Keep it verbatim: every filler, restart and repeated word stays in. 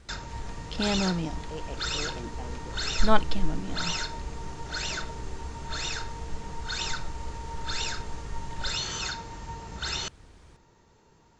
Chamomile. Not chamomile.